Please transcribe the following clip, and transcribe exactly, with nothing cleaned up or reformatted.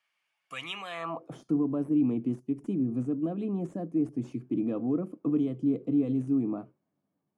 Понимаем, что в обозримой перспективе возобновление соответствующих переговоров вряд ли реализуемо.